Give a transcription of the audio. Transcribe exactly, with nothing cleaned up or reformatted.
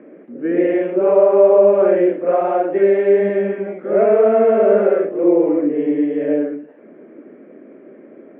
Viloi frazim că tu nie